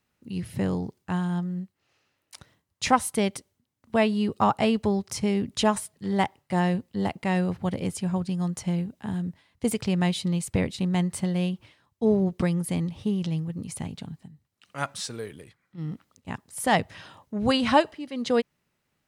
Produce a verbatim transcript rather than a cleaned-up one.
you feel um, trusted, where you are able to just let go, let go of what it is you're holding on to, um, physically, emotionally, spiritually, mentally, all brings in healing, wouldn't you say, Jonathan? Absolutely. Mm, yeah. So we hope you've enjoyed